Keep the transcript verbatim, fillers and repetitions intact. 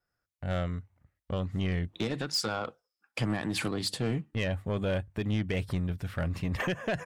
Um, well, new. Yeah, that's uh, coming out in this release too. Yeah, well, the, the new back end of the front end.